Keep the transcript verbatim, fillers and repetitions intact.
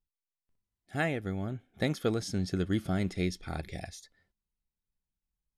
Hi everyone, thanks for listening to the Refined Taste podcast.